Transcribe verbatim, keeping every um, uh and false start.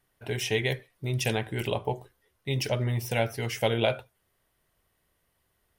Lehetőségek, nincsenek űrlapok, nincs adminisztrációs felület.